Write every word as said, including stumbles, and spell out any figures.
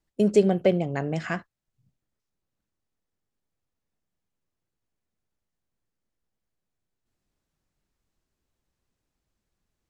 จริงๆมันเป็นอย่างนั้นไหมคะ